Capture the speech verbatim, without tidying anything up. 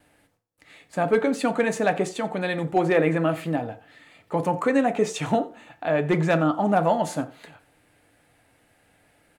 C'est un peu comme si on connaissait la question qu'on allait nous poser à l'examen final. Quand on connaît la question euh, d'examen en avance,